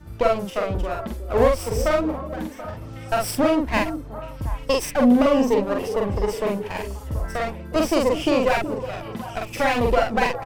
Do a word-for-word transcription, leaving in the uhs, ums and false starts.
game changer. What's the same? A swing pack. It's amazing what it's done for the swing pack. So this is a huge advocate of trying to get back